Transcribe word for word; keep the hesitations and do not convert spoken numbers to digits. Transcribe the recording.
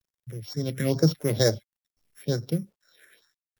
Si me tengo que escoger, ¿cierto?